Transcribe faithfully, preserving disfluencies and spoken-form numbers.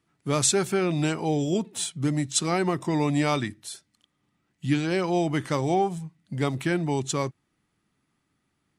והספר נאורות במצרים הקולוניאלית. יראה אור בקרוב, גם כן בהוצאת